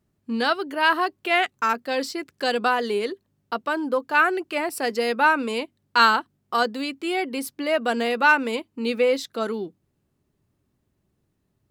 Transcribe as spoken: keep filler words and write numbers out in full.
नव ग्राहककेँ आकर्षित करबा लेल अपन दोकानकेँ सजयबामे आ अद्वितीय डिस्प्ले बनयबामे निवेश करू।